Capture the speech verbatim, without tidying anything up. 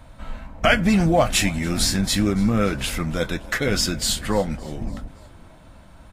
I've been watching you since you emerged from that accursed stronghold.